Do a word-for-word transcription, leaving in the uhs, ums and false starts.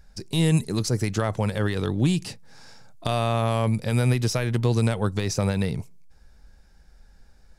in. It looks like they drop one every other week. Um, and then they decided to build a network based on that name.